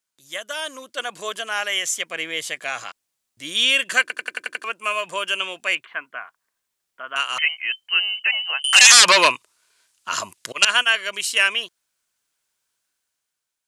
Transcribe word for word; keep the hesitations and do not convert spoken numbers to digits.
यदा नूतनभोजनालयस्य परिवेषकाः दीर्घकालावत् मम भोजनम् उपैक्षन्त तदा अभवम्। अहं पुनः न गमिष्यामि।